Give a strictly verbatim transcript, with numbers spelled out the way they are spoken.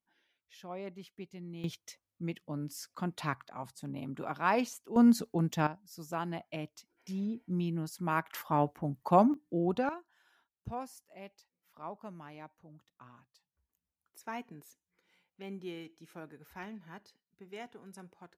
scheue dich bitte nicht, mit uns Kontakt aufzunehmen. Du erreichst uns unter susanne at die Bindestrich marktfrau punkt com oder post at fraukemeier punkt art. Zweitens, wenn dir die Folge gefallen hat, bewerte unseren Podcast